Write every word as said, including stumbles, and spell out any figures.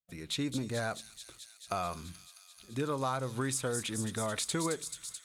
the achievement gap. Um, did a lot of research in regards to it.